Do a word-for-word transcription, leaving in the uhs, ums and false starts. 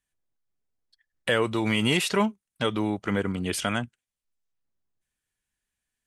É o do ministro? É o do primeiro-ministro, né?